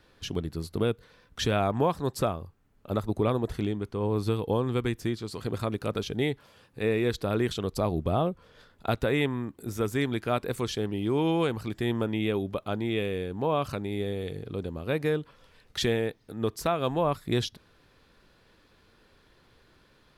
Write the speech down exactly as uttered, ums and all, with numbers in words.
שומנית. זאת אומרת, כשהמוח נוצר, אנחנו כולנו מתחילים בתור זרעון וביצית ששוחים אחד לקראת השני, יש תהליך שנוצר עובר, התאים זזים לקראת איפה שהם יהיו, הם מחליטים אני אהיה, אני אהיה מוח, אני אהיה, לא יודע מה, רגל. כשנוצר המוח, יש